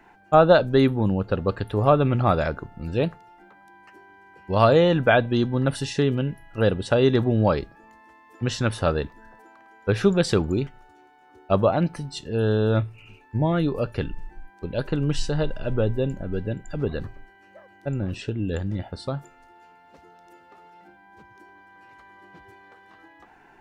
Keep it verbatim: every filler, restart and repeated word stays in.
هذا بيبون وتر باكت وهذا من هذا عقب. زين وهايل بعد بيبون نفس الشيء من غير، بس هايل يبون وايد مش نفس هذيل. فشو بسوي؟ ابى انتج آه ماي واكل، والاكل مش سهل ابدا ابدا ابدا. خلنا نشل هني حصى.